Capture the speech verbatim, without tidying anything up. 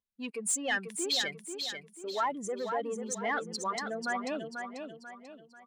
You can see I'm fishing, so why does everybody in these mountains want to know my name?